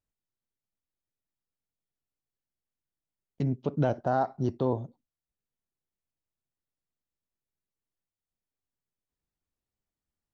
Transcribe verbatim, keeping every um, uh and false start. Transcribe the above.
Input data gitu.